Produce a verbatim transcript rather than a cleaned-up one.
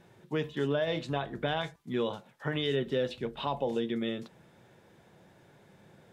with your legs, not your back. You'll herniate a disc, you'll pop a ligament.